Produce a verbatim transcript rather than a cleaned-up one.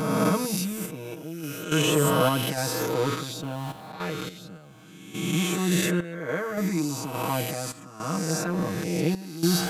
podcast or so. Podcast.